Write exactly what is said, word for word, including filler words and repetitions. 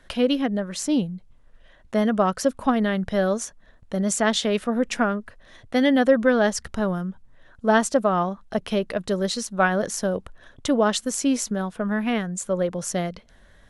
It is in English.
Katie had never seen. Then a box of quinine pills, then a sachet for her trunk, then another burlesque poem. Last of all, a cake of delicious violet soap to wash the sea smell from her hands, the label said.